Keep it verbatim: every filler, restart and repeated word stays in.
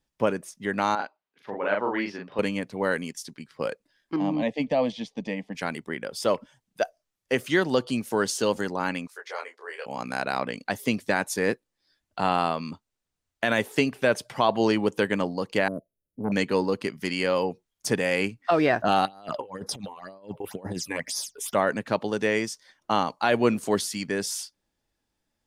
but it's you're not, for whatever reason, putting it to where it needs to be put. Mm-hmm. Um, and I think that was just the day for Johnny Brito. So th- if you're looking for a silver lining for Johnny Brito on that outing, I think that's it. Um, and I think that's probably what they're going to look at when they go look at video today. Oh, yeah. Uh, or tomorrow before his next start in a couple of days. Um, I wouldn't foresee this